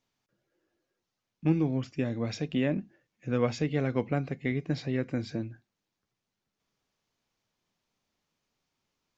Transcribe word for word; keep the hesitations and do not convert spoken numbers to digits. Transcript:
Mundu guztiak bazekien edo bazekielako plantak egiten saiatzen zen.